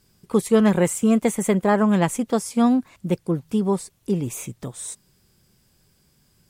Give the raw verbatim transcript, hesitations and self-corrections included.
Discusiones recientes se centraron en la situación de cultivos ilícitos.